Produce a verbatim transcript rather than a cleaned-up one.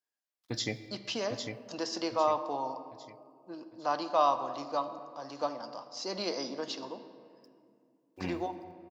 그치. 이피엘, 그치. 분데스리가 그치. 뭐 그치. 라리가 뭐 리강 아 리강이란다. 세리에 A 이런 식으로. 그리고 음.